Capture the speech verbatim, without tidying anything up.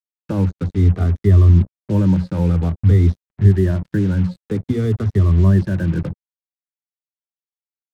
tausta siitä, että siellä on olemassa oleva base hyviä freelance-tekijöitä, siellä on lainsäädäntöä